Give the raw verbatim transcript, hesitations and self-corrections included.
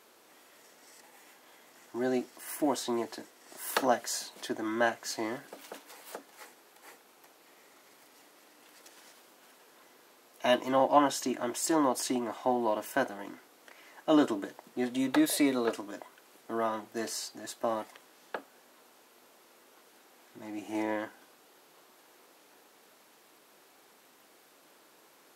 Really forcing it to flex to the max here. And in all honesty, I'm still not seeing a whole lot of feathering. A little bit. You, you do see it a little bit around this, this part. Maybe here.